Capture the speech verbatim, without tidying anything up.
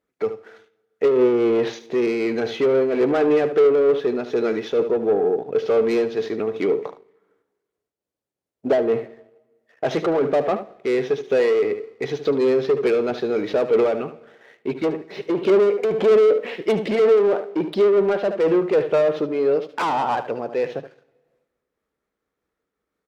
Eh, Este, nació en Alemania, pero se nacionalizó como estadounidense, si no me equivoco. Dale. Así como el Papa, que es este, es estadounidense, pero nacionalizado peruano. Y quiere, y quiere, y quiere, y quiere, ma- y quiere más a Perú que a Estados Unidos. Ah, tómate esa.